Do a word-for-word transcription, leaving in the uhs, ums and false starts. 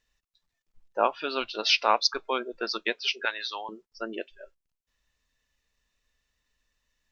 Dafür sollte das Stabsgebäude der sowjetischen Garnison saniert werden.